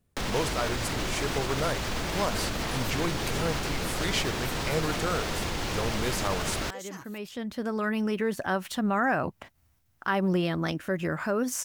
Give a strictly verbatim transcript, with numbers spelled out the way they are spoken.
Most items can ship overnight. Plus, enjoy guaranteed free shipping and returns. Don't miss our special information to the learning leaders of tomorrow. I'm Leanne Langford, your host.